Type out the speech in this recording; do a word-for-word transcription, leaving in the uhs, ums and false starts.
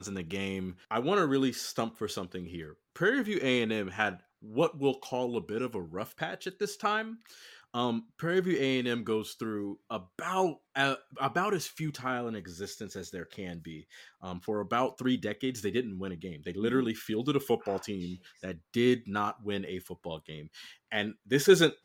in the game. I want to really stump for something here. Prairie View A and M had what we'll call a bit of a rough patch at this time. Um, Prairie View A and M goes through about uh, about as futile an existence as there can be. Um, for about three decades, they didn't win a game. They literally fielded a football team that did not win a football game. And this isn't